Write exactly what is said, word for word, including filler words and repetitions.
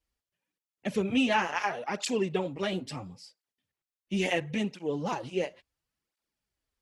And for me, I, I, I truly don't blame Thomas. He had been through a lot. He had,